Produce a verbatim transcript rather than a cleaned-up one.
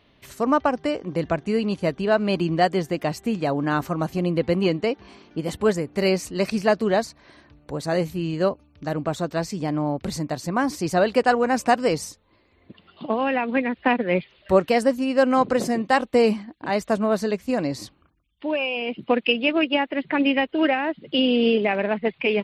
Forma parte del partido Iniciativa Merindades de Castilla, una formación independiente, y después de tres legislaturas, pues ha decidido dar un paso atrás y ya no presentarse más. Isabel, ¿qué tal? Buenas tardes. Hola, buenas tardes. ¿Por qué has decidido no presentarte a estas nuevas elecciones? Pues porque llevo ya tres candidaturas y la verdad es que ya